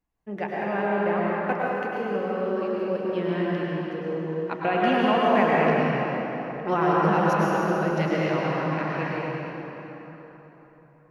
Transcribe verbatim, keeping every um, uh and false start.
Enggak terlalu dapet gitu loh infonya gitu, apalagi yang novel ya. Wah itu harus betul-betul baca dari awal sampai akhir.